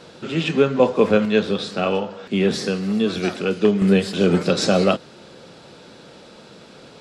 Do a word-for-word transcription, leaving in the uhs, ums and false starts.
Gdzieś głęboko we mnie zostało i jestem niezwykle dumny, żeby ta sala